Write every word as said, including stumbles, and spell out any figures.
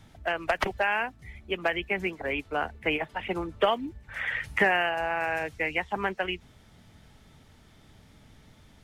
em va trucar i em va dir que és increïble, que ja està fent un tom, que, que ja s'ha mentalitzat